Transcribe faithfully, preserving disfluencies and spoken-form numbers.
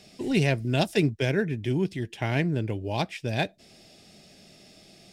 Really have nothing better to do with your time than to watch that?